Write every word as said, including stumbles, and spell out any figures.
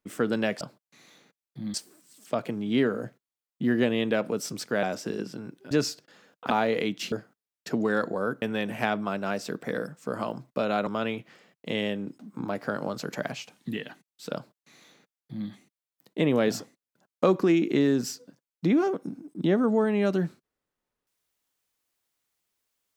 for the next mm. fucking year, you're going to end up with some scratches. And just buy a chair to wear at work and then have my nicer pair for home. But I don't have money, and my current ones are trashed. Yeah. So, mm. anyways, yeah. Oakley is. Do you have? You ever wore any other?